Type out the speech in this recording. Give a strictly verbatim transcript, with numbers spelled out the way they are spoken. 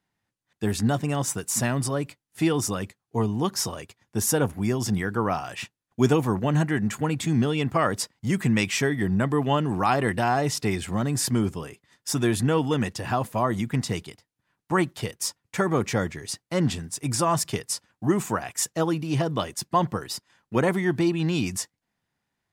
There's nothing else that sounds like, feels like, or looks like the set of wheels in your garage. With over one hundred twenty-two million parts, you can make sure your number one ride or die stays running smoothly. So there's no limit to how far you can take it. Brake kits, turbochargers, engines, exhaust kits, roof racks, L E D headlights, bumpers, whatever your baby needs,